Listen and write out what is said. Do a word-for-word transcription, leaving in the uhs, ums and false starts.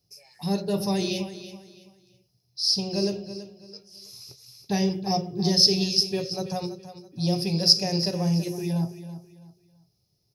हर दफा ये single time आप जैसे ही इस पे अपना थंब या फिंगर स्कैन करवाएंगे तो यहाँ